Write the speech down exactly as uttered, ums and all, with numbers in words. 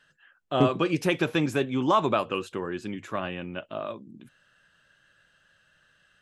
Uh, but you take the things that you love about those stories and you try and uh,